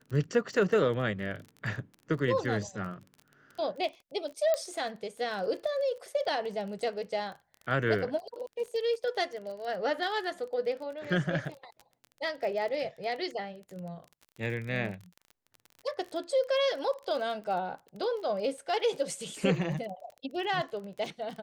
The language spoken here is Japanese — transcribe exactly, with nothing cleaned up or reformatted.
めちゃくちゃ歌がうまいね。特に剛そうなのよ。さん。そうで、でも剛さんってさ、歌に癖があるじゃん、むちゃくちゃ。なんかある。モノマネする人たちもわわざわざそこデフォルメしてさ、なんかやるやるじゃん、いつも。やるうん。ね。なんか途中からもっとなんかどんどんエスカレートしてきてるみたいな、ビブラートみたいな。